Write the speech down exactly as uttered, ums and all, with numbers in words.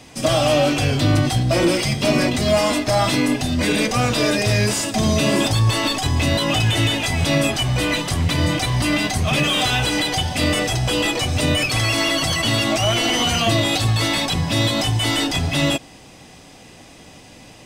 Dale, el reguito de plata, mi rival eres tú. Hoy no vas.